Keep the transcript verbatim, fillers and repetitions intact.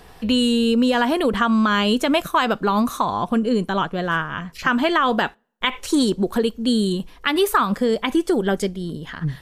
ดีมีอะไรให้หนูทำไหมจะไม่คอยแบบร้องขอคนอื่นตลอดเวลาทำให้เราแบบแอคทีฟบุคลิกดีอันที่สองคือ attitude เราจะดีค่ะ